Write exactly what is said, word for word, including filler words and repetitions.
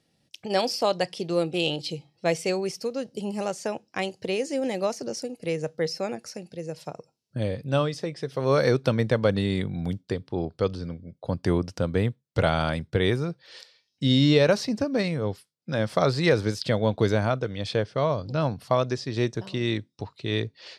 não só daqui do ambiente, vai ser o estudo em relação à empresa e o negócio da sua empresa, a persona que sua empresa fala. É, não, isso aí que você falou, eu também trabalhei muito tempo produzindo conteúdo também para a empresa, e era assim também, eu né, fazia, às vezes tinha alguma coisa errada, minha chefe, ó, oh, não, fala desse jeito aqui, porque